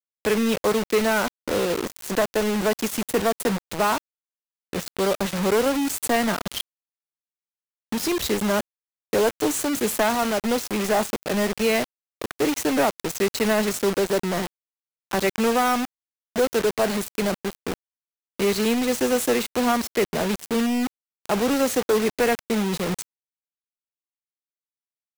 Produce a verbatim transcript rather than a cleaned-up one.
první o rutinách s datem dva tisíce dvacet dva je skoro až hororový scénář. Musím přiznat, že letos jsem si sáhla na dno svých zásob energie, o kterých jsem byla přesvědčená, že jsou bezedné. A řeknu vám, byl to dopad hezky na pusu. Věřím, že se zase vyšplhám zpět na výsluní a budu zase tou hyperaktivní ženou.